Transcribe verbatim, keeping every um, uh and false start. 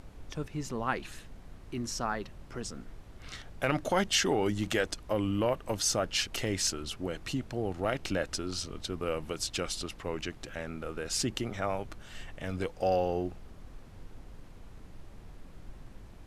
of his life inside prison. And I'm quite sure you get a lot of such cases where people write letters to the Wits Justice Project and uh, they're seeking help, and they're all